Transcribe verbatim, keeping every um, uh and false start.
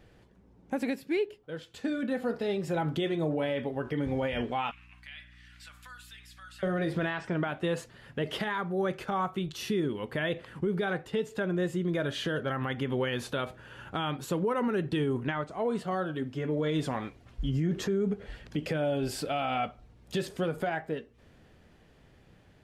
That's a good speak. There's two different things that I'm giving away, but we're giving away a lot. Okay, so first things first, everybody's been asking about this, the Cowboy Coffee Chew, okay? We've got a tits ton of this, even got a shirt that I might give away and stuff. Um, so what I'm gonna do, now it's always hard to do giveaways on YouTube because uh, just for the fact that